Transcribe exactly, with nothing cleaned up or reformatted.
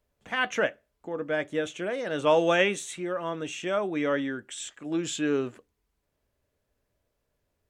Patrick, quarterback yesterday. And as always, here on the show, we are your exclusive